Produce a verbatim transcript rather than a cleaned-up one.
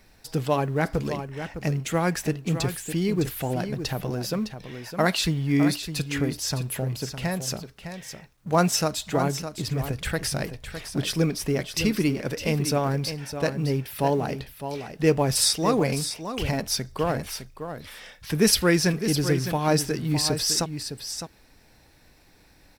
divide rapidly, divide rapidly. and drugs that and interfere drugs that with folate with metabolism, metabolism are actually used, are actually to, treat used some to treat forms of cancer. Forms of cancer. One such drug One such is, drug methotrexate, is methotrexate, which limits the activity, limits the activity of, enzymes of enzymes that need folate, that folate thereby slowing, thereby slowing cancer, growth. cancer growth. For this reason, For this it is reason, advised that use of, su- use of su-